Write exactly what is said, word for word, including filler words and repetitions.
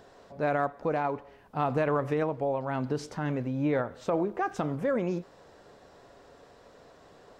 that are put out uh, that are available around this time of the year. So we've got some very neat